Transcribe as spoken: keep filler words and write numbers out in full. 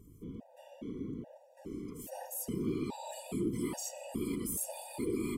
Fast, all in passion, innocent.